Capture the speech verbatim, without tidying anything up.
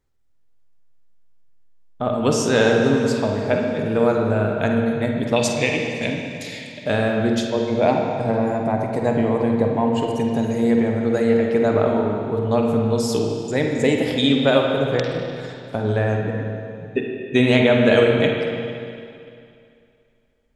اه بص، آه، دول من اصحابي حلو، اللي هو ال- انا هناك بيطلعوا سفاري، فاهم؟ آه بيتش باجي بقى، آه بعد كده بيقعدوا يتجمعوا، شفت انت اللي هي بيعملوا دايره كده بقى و- والنار في النص، وزي زي تخييم بقى وكده، فاهمني؟ فالدنيا جامده قوي هناك.